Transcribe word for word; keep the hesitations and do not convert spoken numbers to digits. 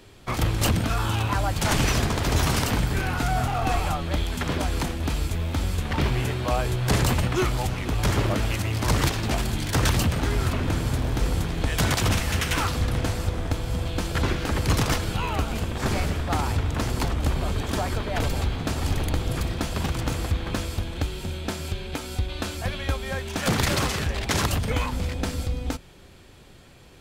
Allied target. Personal radar ready for deployment. Be advised. Smoke you. R T B for resupply. Standing by. Strike available. Enemy on the H Q.